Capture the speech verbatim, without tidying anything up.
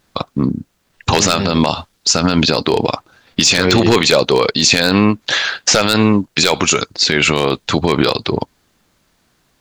嗯，投三分吧，三分比较多吧。以前突破比较多，以前三分比较不准，所以说突破比较多。